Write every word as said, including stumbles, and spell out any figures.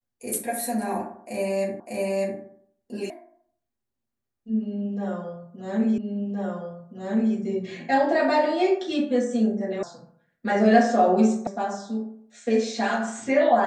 Esse profissional é, é Não, não é li não, não é líder. É um trabalho em equipe, assim, entendeu. Mas olha só, o espaço fechado, selado.